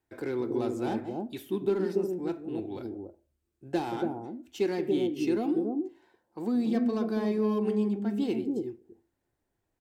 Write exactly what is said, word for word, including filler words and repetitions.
закрыла глаза и судорожно сглотнула. «Да, вчера вечером. Вы, я полагаю, мне не поверите».